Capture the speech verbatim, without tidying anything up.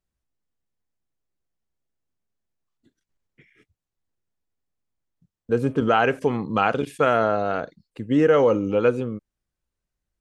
لازم تبقى عارفهم معرفة كبيرة ولا لازم؟